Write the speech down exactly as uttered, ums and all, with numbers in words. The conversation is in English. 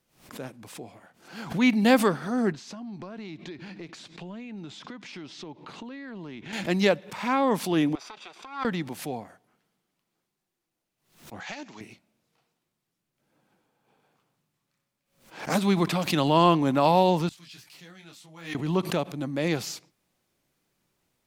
that before. We'd never heard somebody to explain the scriptures so clearly and yet powerfully and with such authority before. Or had we? As we were talking along and all this was just carrying us away, we looked up in Emmaus